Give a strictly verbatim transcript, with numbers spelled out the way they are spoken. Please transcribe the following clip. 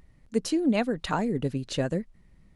The two never tired of each other.